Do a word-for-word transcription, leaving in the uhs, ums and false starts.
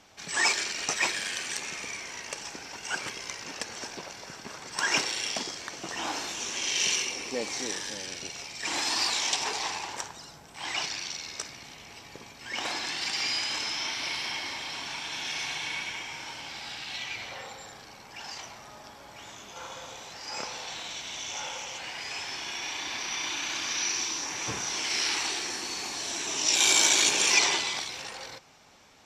电视，嗯。